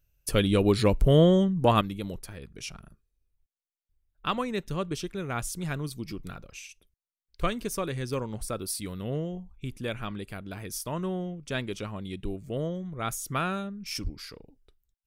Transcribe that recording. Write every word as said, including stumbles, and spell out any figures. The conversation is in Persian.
ایتالیا و ژاپن با همدیگه متحد بشن. اما این اتحاد به شکل رسمی هنوز وجود نداشت. تا اینکه سال هزار و نهصد و سی و نه هیتلر حمله کرد لهستان و جنگ جهانی دوم رسما شروع شد.